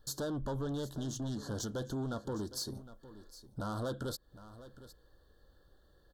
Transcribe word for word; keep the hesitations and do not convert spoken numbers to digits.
Prstem po vlně kněžních hřbetů na polici. Náhle prst...